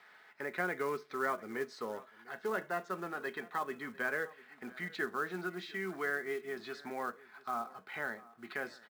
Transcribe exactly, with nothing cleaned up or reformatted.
and it kind of goes throughout the midsole. I feel like that's something that they can probably do better in future versions of the shoe, where it is just more uh, apparent, because